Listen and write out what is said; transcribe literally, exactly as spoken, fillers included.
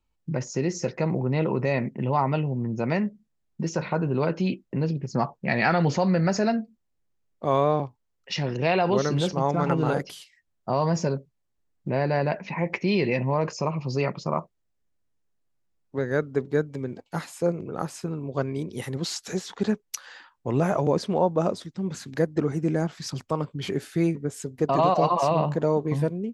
بس لسه الكام اغنيه القدام اللي هو عملهم من زمان لسه لحد دلوقتي الناس بتسمعهم. يعني انا مصمم مثلا اه، شغاله، بص وانا الناس مش معاهم بتسمعها انا لحد دلوقتي. معاكي. اه مثلا. لا لا لا، في حاجات كتير يعني، هو راجل الصراحه فظيع بصراحه. بجد بجد من احسن من احسن المغنيين، يعني بص تحسه كده. والله هو اسمه اه بهاء سلطان، بس بجد الوحيد اللي عارف يسلطنك، مش افيه بس، بجد ده اه تقعد اه تسمعه اه كده وهو اه. بيغني.